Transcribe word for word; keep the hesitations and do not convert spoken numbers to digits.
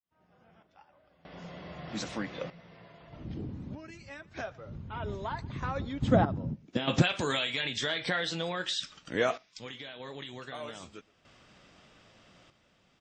He's a freak, though. Woody and Pepper, I like how you travel. Now, Pepper, uh, you got any drag cars in the works? Yeah. What do you got? What, what are you working oh, on now?